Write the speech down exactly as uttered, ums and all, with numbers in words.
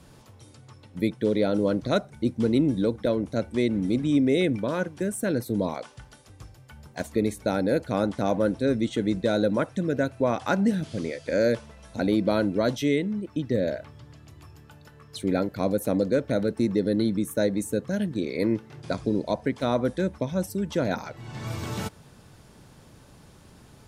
වික්ටෝරියානුවන්ටත් ඉක්මනින් ලොක්ඩවුන් තත්වයෙන් මිදීමේ මාර්ග සැලසුමක්. ඇෆ්ගනිස්තාන කාන්තාවන්ට විශ්වවිද්‍යාල මට්ටම දක්වා අධ්‍යාපනයට තලීබාන් රජයෙන් ඉඩ. ශ්‍රී ලංකාව සමග පැවති දෙවැනි විස්සයි විස්ස තරගයෙන් දකුණු අප්‍රිකාවට පහසු ජයක්.